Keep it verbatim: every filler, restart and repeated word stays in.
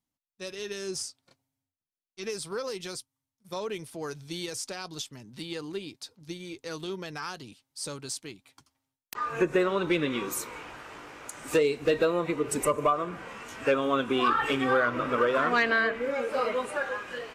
that it is, it is really just voting for the establishment, the elite, the Illuminati, so to speak. They don't want to be in the news. They they don't want people to talk about them. They don't want to be anywhere on the radar. Why not?